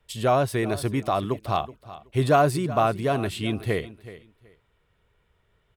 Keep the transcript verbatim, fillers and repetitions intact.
شجاع سے نسبی تعلق تھا، حجازی بادیہ نشین تھے۔